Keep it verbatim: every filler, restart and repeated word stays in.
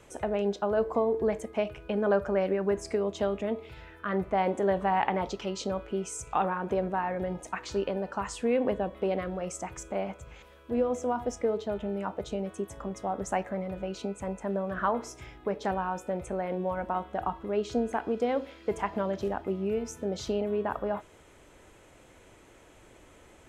Arrange a local litter pick in the local area with school children, and then deliver an educational piece around the environment actually in the classroom with a B and M waste expert. We also offer school children the opportunity to come to our Recycling Innovation Centre, Milner House, which allows them to learn more about the operations that we do, the technology that we use, the machinery that we offer.